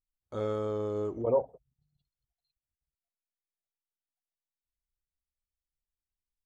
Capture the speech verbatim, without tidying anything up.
Euh, ou alors,